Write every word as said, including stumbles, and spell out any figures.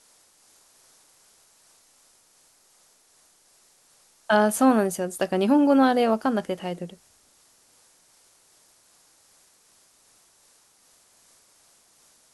ああ、そうなんですよ。だから日本語のあれわかんなくてタイトル。